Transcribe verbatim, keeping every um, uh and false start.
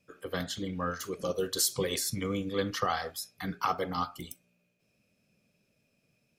eventually merged with other displaced New England tribes and Abenaki.